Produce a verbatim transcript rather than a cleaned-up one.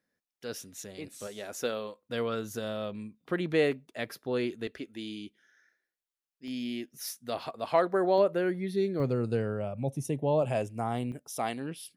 Just insane. It's... But yeah, so there was um pretty big exploit. They the the the the hardware wallet they're using, or their their uh, multi-sig wallet, has nine signers,